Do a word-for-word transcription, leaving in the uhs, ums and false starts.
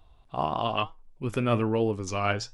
Ah, with another roll of his eyes.